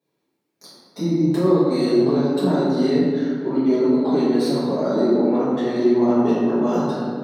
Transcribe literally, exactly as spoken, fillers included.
Dog ngo yatangiye urugendo rwo kwemeza ko ari umuraperi wa mbere mu Rwanda.